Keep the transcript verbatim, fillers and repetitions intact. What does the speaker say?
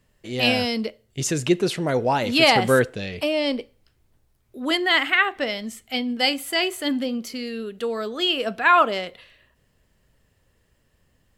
Yeah. And he says, get this for my wife. Yes, it's her birthday. And when that happens and they say something to Doralee about it,